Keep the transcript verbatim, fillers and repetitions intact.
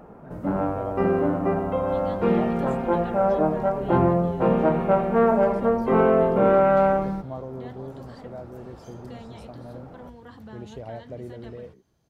Kayaknya itu super murah banget kan, bisa dapat